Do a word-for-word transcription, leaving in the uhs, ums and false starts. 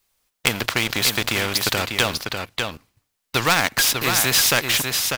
in the previous videos that I've done. The racks is this section.